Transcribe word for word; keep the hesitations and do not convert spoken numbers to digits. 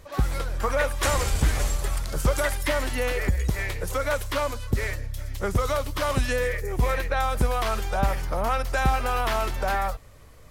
Fuck us commas. Let's fuck us some commas, yeah. Let's fuck us some commas. Let's fuck us some commas, yeah. Forty thousand to a hundred thousand. A hundred thousand on a hundred thousand.